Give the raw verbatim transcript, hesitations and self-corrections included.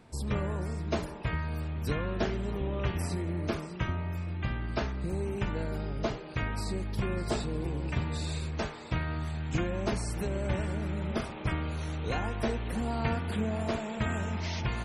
Don't even want to. Hey now, check your change. Dressed up like a car crash.